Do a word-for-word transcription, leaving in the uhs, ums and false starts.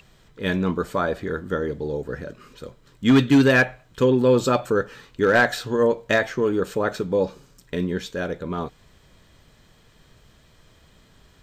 and number five here, variable overhead. So you would do that, total those up for your actual, actual, your flexible, and your static amount.